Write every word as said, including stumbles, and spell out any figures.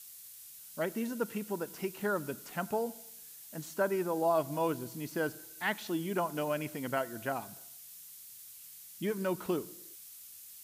Right? These are the people that take care of the temple and study the law of Moses. And he says, actually, you don't know anything about your job. You have no clue.